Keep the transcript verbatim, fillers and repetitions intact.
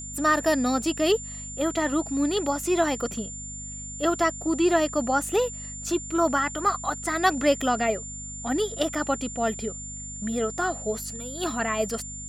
राजमार्ग नजिकै एउटा रुखमुनि बसिरहेको थिएँ, एउटा कुदिरहेको बसले चिप्लो बाटोमा अचानक ब्रेक लगायो अनि एकापट्टि पल्ट्यो। मेरो त होस नै हराएजस्तो।